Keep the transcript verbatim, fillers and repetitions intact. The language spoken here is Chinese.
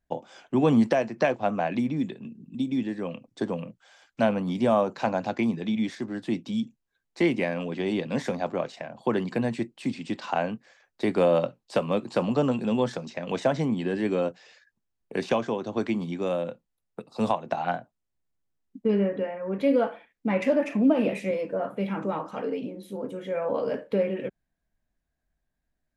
如果你贷贷款买利率的利率的这种这种，那么你一定要看看他给你的利率是不是最低，这一点我觉得也能省下不少钱。或者你跟他去具体去谈这个怎么怎么个能能够省钱，我相信你的这个呃销售他会给你一个很好的答案。对对对，我这个买车的成本也是一个非常重要考虑的因素，就是我对